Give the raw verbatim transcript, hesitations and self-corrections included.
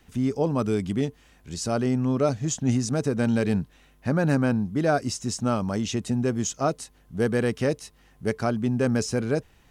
Fi olmadığı gibi, Risale-i Nur'a hüsnü hizmet edenlerin hemen hemen bila istisna maişetinde vüs'at ve bereket ve kalbinde meserret